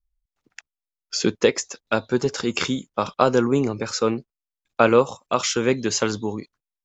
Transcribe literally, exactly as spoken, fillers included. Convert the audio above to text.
Ce texte a peut-être écrit par Adalwin en personne, alors archevêque de Salzbourg.